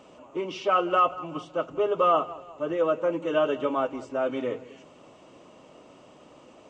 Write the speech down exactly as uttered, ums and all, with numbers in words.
ان شاء الله مستقبل با په دې وطن کې دا د جماعت اسلامي دی